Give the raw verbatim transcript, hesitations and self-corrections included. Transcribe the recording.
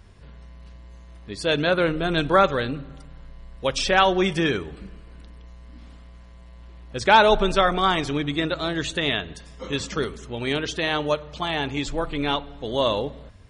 He said, men and brethren, what shall we do? As God opens our minds and we begin to understand His truth, when we understand what plan He's working out below,